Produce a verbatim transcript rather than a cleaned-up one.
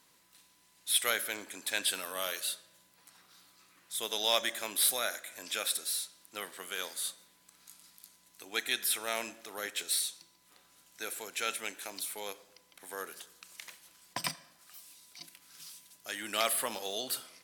strife and contention arise. So the law becomes slack, and justice never prevails. The wicked surround the righteous. Therefore judgment comes forth perverted. Are you not from old,